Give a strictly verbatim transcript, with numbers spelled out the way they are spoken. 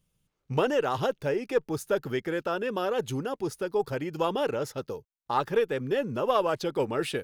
મને રાહત થઈ કે પુસ્તક વિક્રેતાને મારા જૂના પુસ્તકો ખરીદવામાં રસ હતો. આખરે તેમને નવા વાચકો મળશે.